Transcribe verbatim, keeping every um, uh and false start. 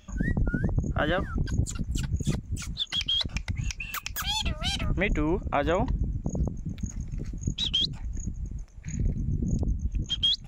आ जाओ मीठू, आ जाओ।